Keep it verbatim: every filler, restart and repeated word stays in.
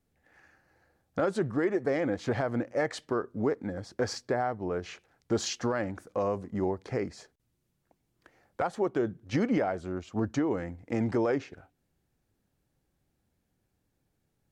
Now, it's a great advantage to have an expert witness establish the strength of your case. That's what the Judaizers were doing in Galatia.